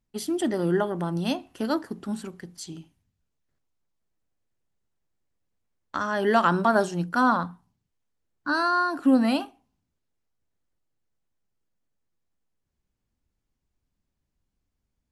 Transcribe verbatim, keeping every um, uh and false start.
심지어 내가 연락을 많이 해? 걔가 교통스럽겠지. 아, 연락 안 받아주니까? 아, 그러네?